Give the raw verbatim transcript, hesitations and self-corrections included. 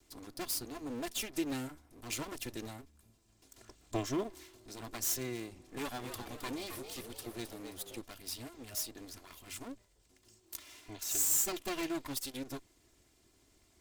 Son auteur se nomme Mathieu Desnain. Bonjour Mathieu Desnain. Bonjour. Nous allons passer l'heure en votre compagnie, vous qui vous trouvez dans nos studios parisiens. Merci de nous avoir rejoints. Merci. Saltarello constitue donc